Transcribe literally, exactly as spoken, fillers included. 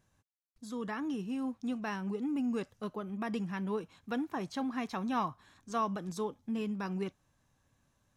Dù đã nghỉ hưu nhưng bà Nguyễn Minh Nguyệt ở quận Ba Đình, Hà Nội vẫn phải trông hai cháu nhỏ. Do bận rộn nên bà Nguyệt